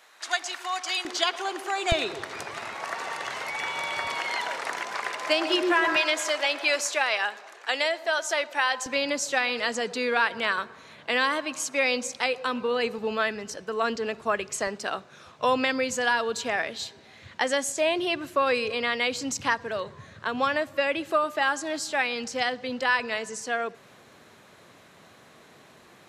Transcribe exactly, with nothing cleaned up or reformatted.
twenty fourteen, Jacqueline Freeney. Thank you, Prime Minister. Thank you, Australia. I never felt so proud to be an Australian as I do right now, and I have experienced eight unbelievable moments at the London Aquatic Centre, all memories that I will cherish. As I stand here before you in our nation's capital, I'm one of thirty-four thousand Australians who have been diagnosed with cerebral